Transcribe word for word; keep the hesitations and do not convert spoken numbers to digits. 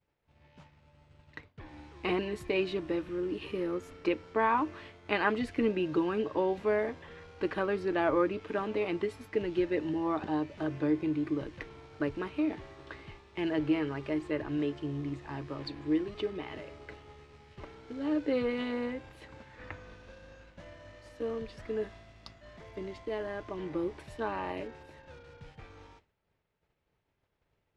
Anastasia Beverly Hills Dip Brow, and I'm just going to be going over the colors that I already put on there, and this is going to give it more of a burgundy look, like my hair. And again, like I said, I'm making these eyebrows really dramatic. Love it. So I'm just going to finish that up on both sides.